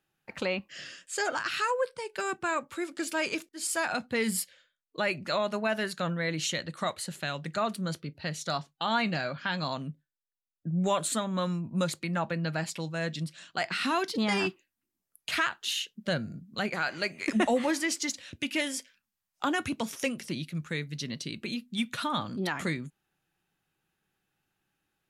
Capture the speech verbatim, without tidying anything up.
Exactly. So, like, how would they go about proving? Because, like, if the setup is like, oh, the weather's gone really shit, the crops have failed, the gods must be pissed off. I know. Hang on, what? Someone must be knobbing the Vestal Virgins. Like, how did yeah. they catch them? Like, like, or was this just because? I know people think that you can prove virginity, but you you can't no. prove.